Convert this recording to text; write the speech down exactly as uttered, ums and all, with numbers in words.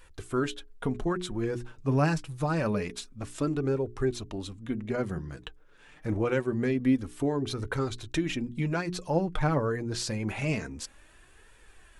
The first comports with, the last violates the fundamental principles of good government, and whatever may be the forms of the Constitution unites all power in the same hands.